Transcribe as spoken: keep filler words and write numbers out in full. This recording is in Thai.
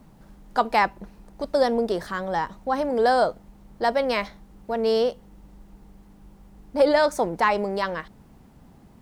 กับแกกูเตือนมึงกี่ครั้งแล้วว่าให้มึงเลิกแล้วเป็นไงวันนี้ได้เลิกสมใจมึงยังอะ